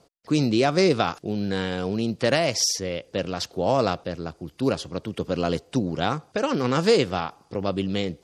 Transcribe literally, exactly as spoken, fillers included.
Quindi aveva un, un interesse per la scuola, per la cultura, soprattutto per la lettura, però non aveva probabilmente